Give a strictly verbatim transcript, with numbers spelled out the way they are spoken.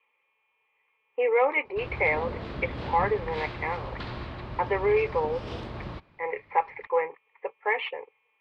He wrote a detailed, if partisan, account of the revolt and its subsequent suppression.